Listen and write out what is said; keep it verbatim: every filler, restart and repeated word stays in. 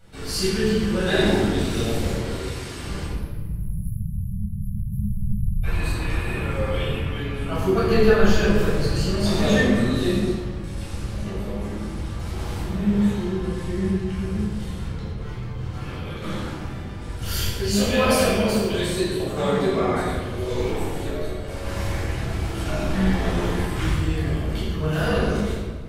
Alors, faut pas bien dire la chaîne, en fait, parce que sinon c'est caché. Ils sont quoi, ça pense que j'essaie de faire le débat. Voilà.